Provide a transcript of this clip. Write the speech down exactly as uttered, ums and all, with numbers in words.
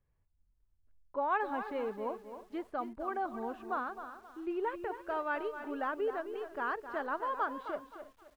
કોણ હશે એવો જે સંપૂર્ણ હોશમાં લીલા ટપકાવાળી ગુલાબી રંગની કાર ચલાવવા માંગશે?